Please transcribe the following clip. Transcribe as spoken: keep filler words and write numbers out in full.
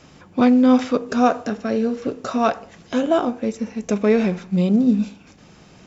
one north food court toa payoh food court a lot of places have toa payoh have many